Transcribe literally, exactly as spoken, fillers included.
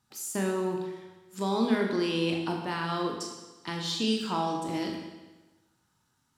so vulnerably about, as she called it,